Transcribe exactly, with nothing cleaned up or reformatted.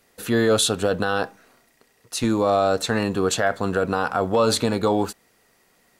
Furiosa Dreadnought to uh, turn it into a Chaplain Dreadnought. I was going to go with